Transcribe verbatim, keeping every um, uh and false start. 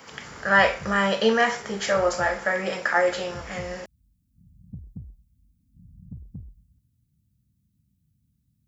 Like, my A Math teacher was like very encouraging, and